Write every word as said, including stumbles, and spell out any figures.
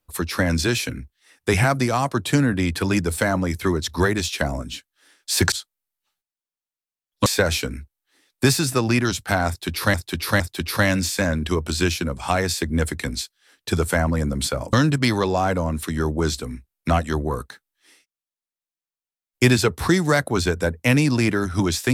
for transition, they have the opportunity to lead the family through its greatest challenge, succession. This is the leader's path to, tra to, tra to transcend to a position of highest significance to the family and themselves. Learn to be relied on for your wisdom, not your work. It is a prerequisite that any leader who is thinking